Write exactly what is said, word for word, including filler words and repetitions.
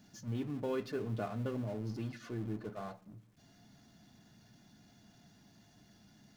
als Nebenbeute unter anderem auch Seevögel geraten.